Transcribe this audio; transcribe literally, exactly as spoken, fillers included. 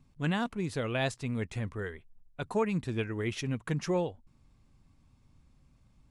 Monopolies are lasting or temporary, according to the duration of control.